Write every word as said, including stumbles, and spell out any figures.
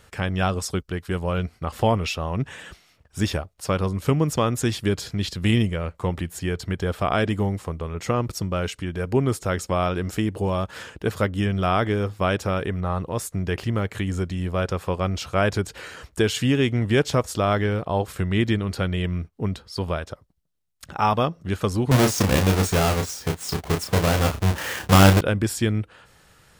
keinen Jahresrückblick, wir wollen nach vorne schauen. Sicher, zwanzig fünfundzwanzig wird nicht weniger kompliziert mit der Vereidigung von Donald Trump zum Beispiel, der Bundestagswahl im Februar, der fragilen Lage weiter im Nahen Osten, der Klimakrise, die weiter voranschreitet, der schwierigen Wirtschaftslage auch für Medienunternehmen und so weiter. Aber wir versuchen es zum Ende des Jahres, jetzt so kurz vor Weihnachten, mal mit ein bisschen